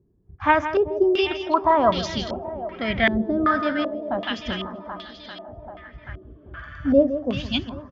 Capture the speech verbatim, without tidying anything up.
হ্যাস্টিং চিংড়ির কোথায় অবস্থিত? তো এটার আনসার হয়ে যাবে পাকস্থলী। Next question,